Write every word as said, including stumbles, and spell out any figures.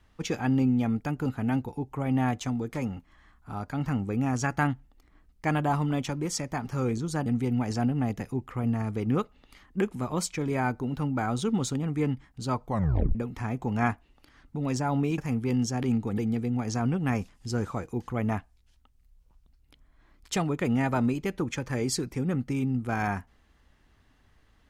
hỗ trợ an ninh nhằm tăng cường khả năng của Ukraine trong bối cảnh uh, căng thẳng với Nga gia tăng. Canada hôm nay cho biết sẽ tạm thời rút ra nhân viên ngoại giao nước này tại Ukraine về nước. Đức và Australia cũng thông báo rút một số nhân viên do quản động thái của Nga. Bộ Ngoại giao Mỹ, thành viên gia đình của nhân viên ngoại giao nước này rời khỏi Ukraine. Trong bối cảnh Nga và Mỹ tiếp tục cho thấy sự thiếu niềm tin và